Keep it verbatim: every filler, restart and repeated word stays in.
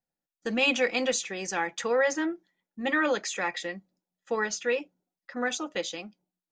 The major industries are tourism, mineral extraction, forestry, commercial fishing.